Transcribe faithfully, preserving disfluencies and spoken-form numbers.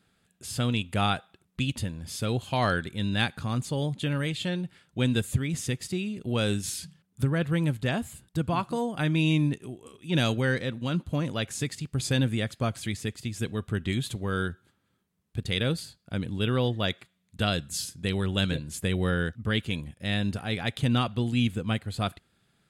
Sony got beaten so hard in that console generation when the three sixty was the Red Ring of Death debacle. I mean, you know, where at one point, like sixty percent of the Xbox three sixties that were produced were potatoes. I mean, literal, like, duds. They were lemons. They were breaking. And I, I cannot believe that Microsoft